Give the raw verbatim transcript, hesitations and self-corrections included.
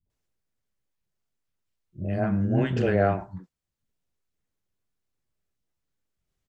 É muito Muito legal. legal.